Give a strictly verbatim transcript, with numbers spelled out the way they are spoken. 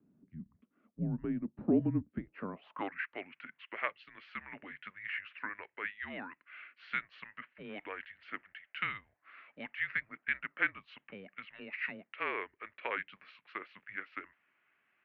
will remain a prominent feature of Scottish politics, perhaps in a similar way to the issues thrown up by Europe since and before nineteen seventy-two? Or do you think that independent support is more short-term and tied to the success of the S M?